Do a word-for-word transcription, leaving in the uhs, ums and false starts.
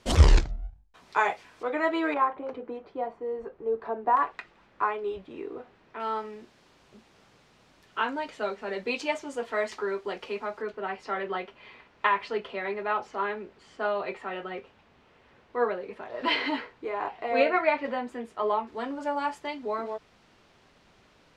Alright, we're gonna be reacting to B T S's new comeback, I Need You. Um, I'm like so excited. B T S was the first group, like K-pop group, that I started like actually caring about, so I'm so excited. Like, we're really excited. Yeah. We haven't reacted to them since a long, when was our last thing? War? War.